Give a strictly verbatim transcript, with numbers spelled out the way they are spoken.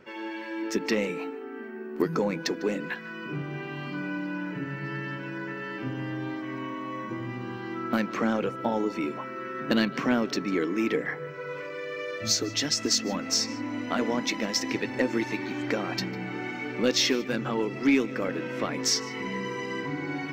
Today, we're going to win. I'm proud of all of you, and I'm proud to be your leader. So just this once, I want you guys to give it everything you've got. Let's show them how a real Garden fights.